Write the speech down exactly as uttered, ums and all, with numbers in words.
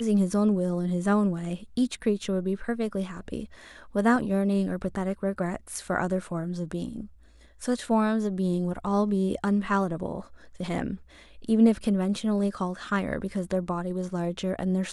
using his own will in his own way, each creature would be perfectly happy, without yearning or pathetic regrets for other forms of being. Such forms of being would all be unpalatable to him, even if conventionally called higher because their body was larger and their